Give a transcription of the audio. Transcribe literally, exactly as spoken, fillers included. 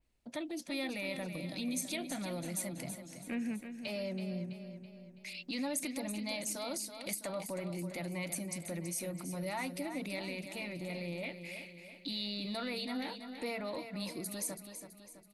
O tal vez voy a leer algo, ¿no? Y ni siquiera tan adolescente. Ujú. Em, y una vez que terminé esos, estaba por el internet sin supervisión, como de, ay, ¿qué debería leer? ¿Qué debería leer? Y no leí nada, pero vi justo esa